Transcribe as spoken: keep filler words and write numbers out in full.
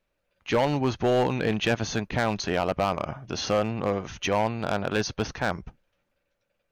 John was born in Jefferson County, Alabama, the son of John and Elizabeth Camp.